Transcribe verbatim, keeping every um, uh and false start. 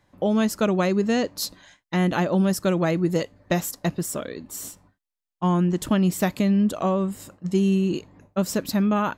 almost got away with it, and I almost got away with it best episodes. On the twenty-second of the of September,